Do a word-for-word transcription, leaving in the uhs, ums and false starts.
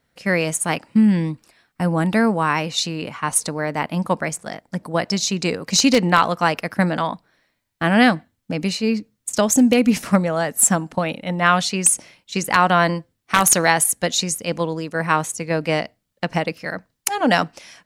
curious, like, hmm, I wonder why she has to wear that ankle bracelet. Like, what did she do? Because she did not look like a criminal. I don't know. Maybe she stole some baby formula at some point, and now she's she's out on house arrest, but she's able to leave her house to go get a pedicure. I don't know.